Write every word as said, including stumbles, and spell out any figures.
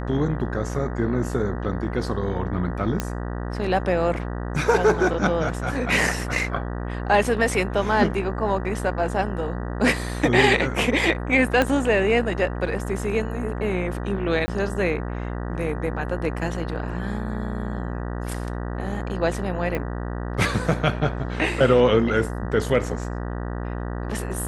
¿Tú en tu casa tienes eh, planticas or- ornamentales? Soy la peor. Las mato todas. A veces me siento mal, digo como, ¿qué está pasando? Sí, eh, ¿Qué, qué está sucediendo? Ya, pero estoy siguiendo eh, influencers de, de, de matas de casa y yo, ah, ah, igual se me mueren. pero es- te esfuerzas. Pues,